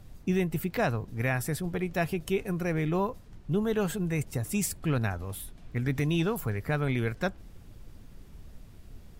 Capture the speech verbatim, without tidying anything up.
identificado gracias a un peritaje que reveló números de chasis clonados. El detenido fue dejado en libertad